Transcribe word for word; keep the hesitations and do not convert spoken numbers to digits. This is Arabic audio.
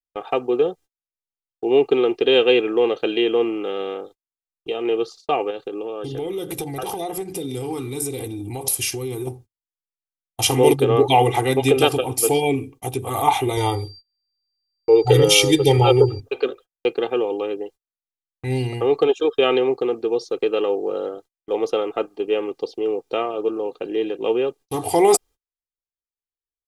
حبه ده. وممكن الانتريه اغير اللون، اخليه لون آه، يعني بس صعب يا اخي اللي هو طب عشان. بقول لك، طب ما تاخد، عارف انت اللي هو الازرق المطفي شويه ده، عشان برضه ممكن اه. البقع والحاجات دي ممكن بتاعت لا بس. الاطفال هتبقى احلى يعني. ممكن هيمشي آه، جدا بس مع لا فكرة اللون. فكرة فكرة حلوة والله دي. أنا امم. ممكن اشوف يعني، ممكن ادي بصة كده لو آه، لو مثلا حد بيعمل تصميم وبتاع، اقول له خليه لي الابيض. طب خلاص.